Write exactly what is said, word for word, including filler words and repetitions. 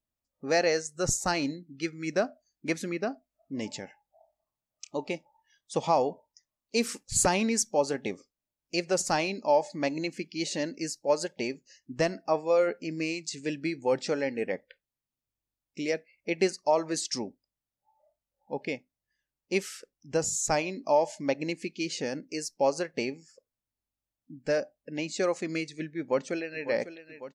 whereas the sign give me the gives me the nature. Okay, so how? If sign is positive, if the sign of magnification is positive, then our image will be virtual and erect. Clear? It is always true. Okay, if the sign of magnification is positive, the nature of image will be virtual and erect.